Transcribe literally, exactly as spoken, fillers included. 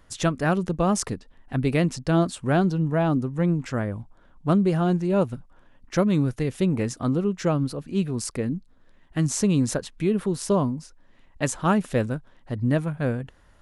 jumped out of the basket and began to dance round and round the ring trail, one behind the other, drumming with their fingers on little drums of eagle skin, and singing such beautiful songs as High Feather had never heard.